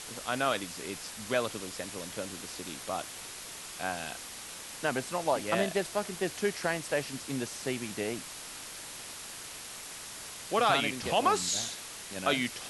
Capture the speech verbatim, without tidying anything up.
I know it is. It's relatively central in terms of the city, but uh, no, but it's not like. Yeah. I mean, there's fucking there's two train stations in the C B D. What are you, Thomas? That, you know? Are you